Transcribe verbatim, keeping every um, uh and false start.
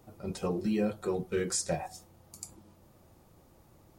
until Leah Goldberg's death.